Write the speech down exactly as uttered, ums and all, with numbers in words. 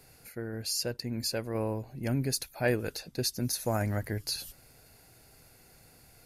for setting several youngest pilot distance flying records.